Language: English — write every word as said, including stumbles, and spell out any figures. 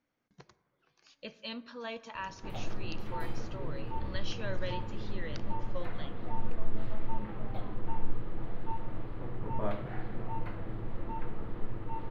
It's impolite to ask a tree for its story unless you are ready to hear it in full length. What?